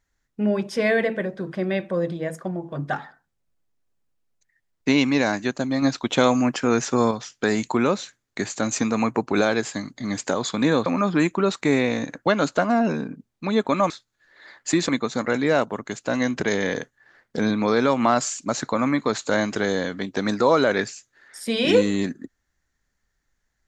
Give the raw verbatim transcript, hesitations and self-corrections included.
Muy chévere, pero tú qué me podrías como contar. Sí, mira, yo también he escuchado mucho de esos vehículos que están siendo muy populares en, en Estados Unidos. Son unos vehículos que, bueno, están al- muy económicos. Sí, son económicos en realidad, porque están entre, el modelo más, más económico está entre veinte mil dólares. ¿Sí?